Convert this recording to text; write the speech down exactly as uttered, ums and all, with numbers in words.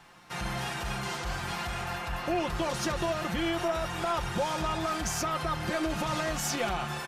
O torcedor vibra na bola lançada pelo Valência.